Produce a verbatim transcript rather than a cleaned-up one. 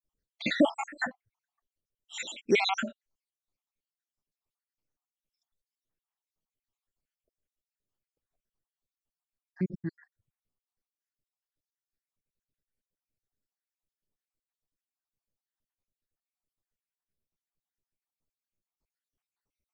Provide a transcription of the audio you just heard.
Yeah. Mhm.